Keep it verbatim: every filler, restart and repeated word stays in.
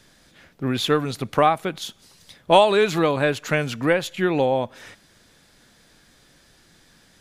through his servants the prophets. All Israel has transgressed your law.